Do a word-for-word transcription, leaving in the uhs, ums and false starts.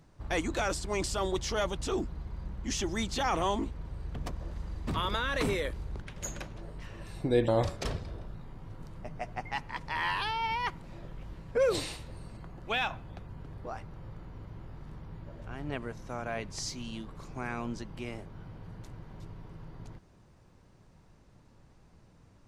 Hey, you gotta swing something with Trevor, too. You should reach out, homie. I'm out of here. They know. Well, what? I never thought I'd see you clowns again.